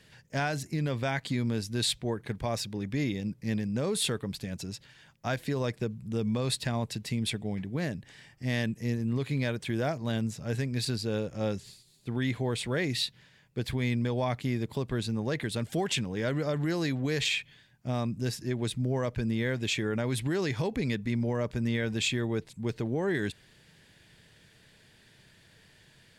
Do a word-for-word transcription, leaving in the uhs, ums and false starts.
as in a vacuum as this sport could possibly be. And, and in those circumstances, I feel like the the most talented teams are going to win. And in looking at it through that lens, I think this is a, a three-horse race between Milwaukee, the Clippers, and the Lakers. Unfortunately, I, I really wish um, this it was more up in the air this year, and I was really hoping it'd be more up in the air this year with, with the Warriors.